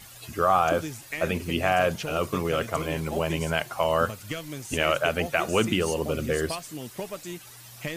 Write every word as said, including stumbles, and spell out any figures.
to drive. I think if you had an open wheeler coming in and winning in that car, you know, I think that would be a little bit embarrassing.